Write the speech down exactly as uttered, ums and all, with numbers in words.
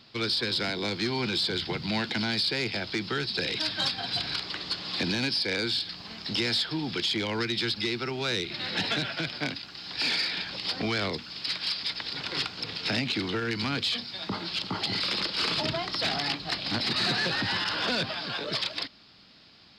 Well, it says, I love you, and it says, what more can I say? Happy birthday. And then it says, guess who? But she already just gave it away. Well, thank you very much. Oh, that's all right, honey.